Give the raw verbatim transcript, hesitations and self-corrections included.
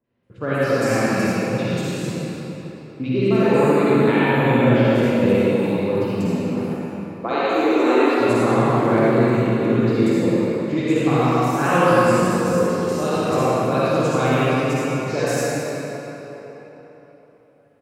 Friends and family, begin by ordering your annual membership today on fourteen ninety-nine. Buy three plans that are directly delivered to your door. Treat it costs thousands of dollars, plus flexible financing, et cetera.